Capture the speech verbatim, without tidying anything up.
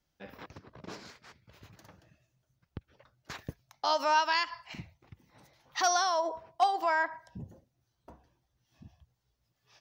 Over, over. Hello, over.